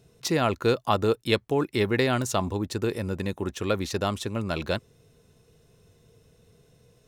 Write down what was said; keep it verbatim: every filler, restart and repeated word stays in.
മരിച്ചയാൾക്ക് അത് എപ്പോൾ എവിടെയാണ് സംഭവിച്ചത് എന്നതിനെക്കുറിച്ചുള്ള വിശദാംശങ്ങൾ നൽകാൻ